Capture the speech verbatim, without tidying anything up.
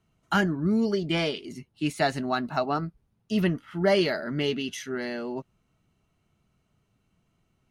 Unruly days, he says in one poem. Even prayer may be true.